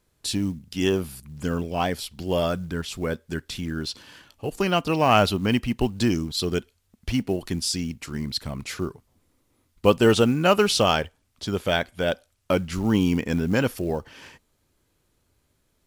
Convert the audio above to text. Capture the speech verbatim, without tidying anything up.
to give their life's blood, their sweat, their tears, hopefully not their lives, but many people do, so that people can see dreams come true. But there's another side to the fact that a dream in the metaphor